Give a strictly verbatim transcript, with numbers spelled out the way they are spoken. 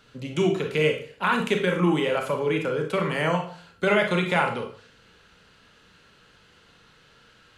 di Duke, che anche per lui è la favorita del torneo. Però ecco Riccardo,